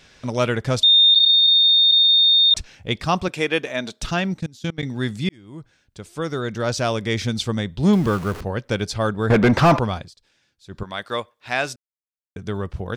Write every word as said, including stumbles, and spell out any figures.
A letter to customers. A complicated and time-consuming review to further address allegations from a Bloomberg report that its hardware had been compromised. Supermicro has the report.